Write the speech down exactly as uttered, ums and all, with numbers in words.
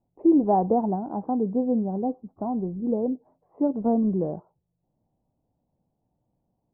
Puis il va à Berlin afin de devenir l'assistant de Wilhelm Furtwängler.